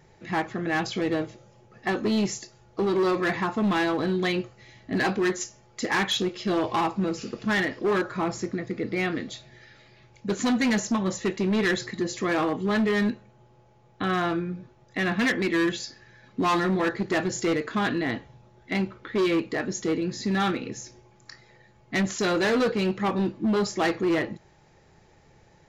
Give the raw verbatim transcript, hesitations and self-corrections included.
impact from an asteroid of at least a little over a half a mile in length and upwards to actually kill off most of the planet or cause significant damage. But something as small as fifty meters could destroy all of London, um, and one hundred meters long or more could devastate a continent and create devastating tsunamis. And so they're looking probably most likely at